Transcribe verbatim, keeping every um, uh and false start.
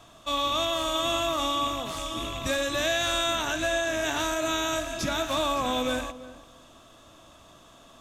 دل اهل حرم جوابه